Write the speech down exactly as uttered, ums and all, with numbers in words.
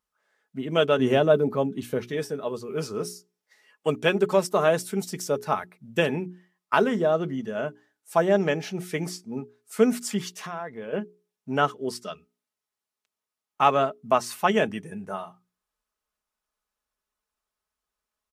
Wie immer da die Herleitung kommt, ich verstehe es nicht, aber so ist es. Und Pentekoste heißt fünfzigster Tag. Denn alle Jahre wieder feiern Menschen Pfingsten fünfzig Tage nach Ostern. Aber was feiern die denn da?